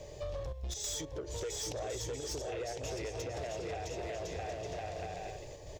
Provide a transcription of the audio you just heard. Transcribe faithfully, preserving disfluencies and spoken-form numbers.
Super Fix Life, and this is actually an Italian.